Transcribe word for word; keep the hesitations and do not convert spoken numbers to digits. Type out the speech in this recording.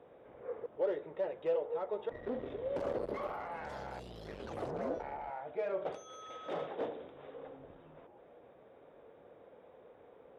What are you, some kind of ghetto taco truck? Ah, ghetto.